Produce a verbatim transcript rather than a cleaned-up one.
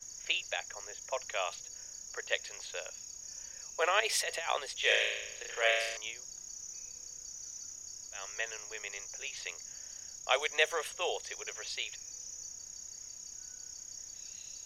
feedback on this podcast, Protect and Serve. When I set out on this journey to create new about men and women in policing, I would never have thought it would have received